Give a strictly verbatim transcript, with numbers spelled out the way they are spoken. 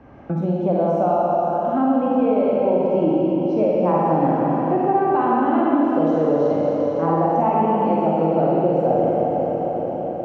تو این کلاس‌ها همونی که گفتی شرکت کنم. فکر کنم بهمنم دوست داشته باشه. البته اگه این اضافه کاری بذاره.